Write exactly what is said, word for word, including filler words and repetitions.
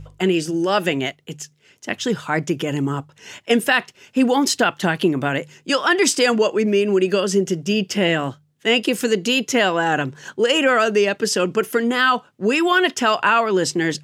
and he's loving it. It's it's actually hard to get him up. In fact, he won't stop talking about it. You'll understand what we mean when he goes into detail. Thank you for the detail, Adam, later on the episode. But for now, we want to tell our listeners